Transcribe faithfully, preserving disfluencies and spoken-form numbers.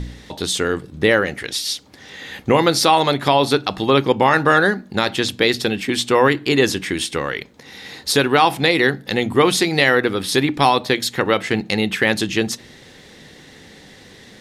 to serve their interests. Norman Solomon calls it a political barn burner, not just based on a true story. It is a true story. Said Ralph Nader, an engrossing narrative of city politics, corruption, and intransigence